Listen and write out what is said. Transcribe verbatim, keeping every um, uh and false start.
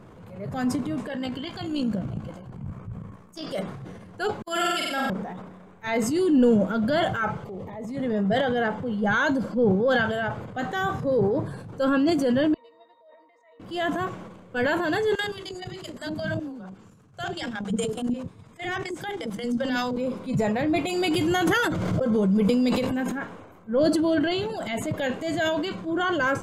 के लिए, कॉन्स्टिट्यूट करने के लिए, कन्वीन करने के लिए, ठीक है। तो कोरम कितना होता है? एज यू नो, अगर आपको एज यू रिमेंबर अगर आपको याद हो और अगर आपको पता हो तो हमने जनरल मीटिंग में भी कोरम डिसाइड किया था, पढ़ा था ना जनरल मीटिंग में भी कितना कोरम होगा। तो अब यहाँ भी देखेंगे, फिर आप इसका डिफरेंस बनाओगे कि जनरल मीटिंग में कितना था और बोर्ड मीटिंग में कितना था। रोज बोल रही हूँ, ऐसे करते जाओगे पूरा लास्ट